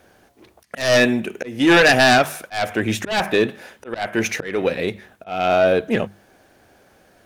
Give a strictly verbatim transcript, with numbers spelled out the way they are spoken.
And a year and a half after he's drafted, the Raptors trade away, uh, you know,